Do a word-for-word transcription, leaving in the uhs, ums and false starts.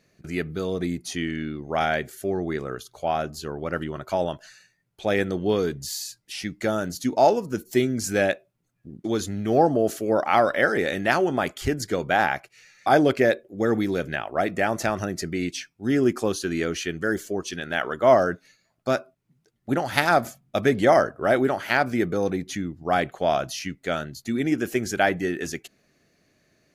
the ability to ride four-wheelers, quads, or whatever you want to call them, play in the woods, shoot guns, do all of the things that was normal for our area. And now when my kids go back, I look at where we live now, right? Downtown Huntington Beach, really close to the ocean, very fortunate in that regard. But we don't have a big yard, right? We don't have the ability to ride quads, shoot guns, do any of the things that I did as a kid.